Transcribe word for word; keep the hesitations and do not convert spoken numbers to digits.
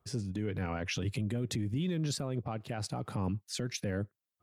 places to do it now, actually. You can go to the ninja selling podcast dot com, search there,